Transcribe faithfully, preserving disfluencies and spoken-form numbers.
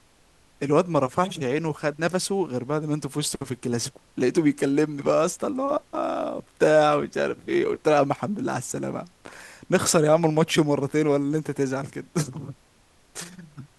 الواد ما رفعش عينه وخد نفسه غير بعد ما انتوا فزتوا في الكلاسيكو. لقيته بيكلمني بقى يا اسطى، اللي هو آه بتاع ومش عارف ايه. قلت له يا عم الحمد لله على السلامه. نخسر يا عم الماتش مرتين ولا اللي انت تزعل كده؟